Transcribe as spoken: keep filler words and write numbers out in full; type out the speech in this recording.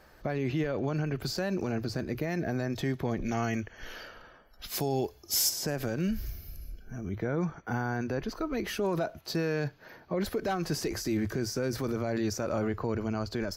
Value here one hundred percent, one hundred percent again, and then two point nine four seven. There we go. And uh, just got to make sure that uh, I'll just put down to sixty because those were the values that I recorded when I was doing that.